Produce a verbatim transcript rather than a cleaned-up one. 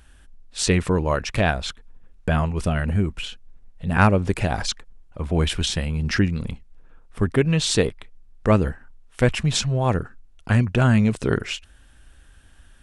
save for a large cask, bound with iron hoops, and out of the cask a voice was saying entreatingly, "For goodness' sake, brother, fetch me some water. I am dying of thirst."